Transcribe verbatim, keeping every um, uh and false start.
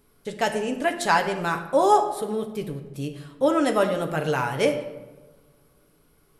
cercate di intracciare, ma o sono muti tutti o non ne vogliono parlare